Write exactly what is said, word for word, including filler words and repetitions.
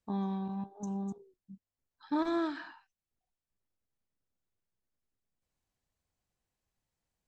어, 아,